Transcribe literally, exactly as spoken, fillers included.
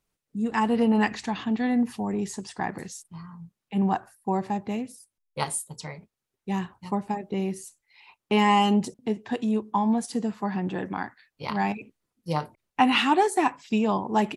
You added in an extra one hundred forty subscribers yeah. in what, four or five days? Yes, that's right. Yeah, yeah. four or five days. And it put you almost to the four hundred mark, yeah. right? Yeah. And how does that feel? Like